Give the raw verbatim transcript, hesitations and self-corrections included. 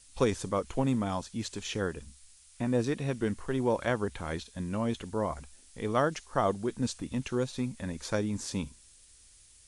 place about twenty miles east of Sheridan, and as it had been pretty well advertised and noised abroad, a large crowd witnessed the interesting and exciting scene.